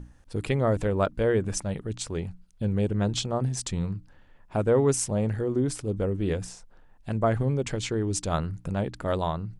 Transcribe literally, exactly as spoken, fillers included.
So King Arthur let bury this knight richly, and made a mention on his tomb how there was slain Herluce le Bervius, and by whom the treachery was done, the knight Garlon,